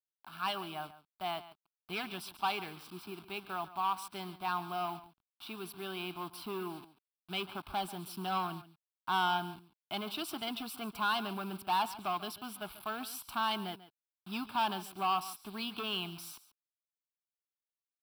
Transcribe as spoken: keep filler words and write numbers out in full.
highly of, that they're just fighters. You see the big girl, Boston, down low. She was really able to make her presence known. Um, and it's just an interesting time in women's basketball. This was the first time that UConn has lost three games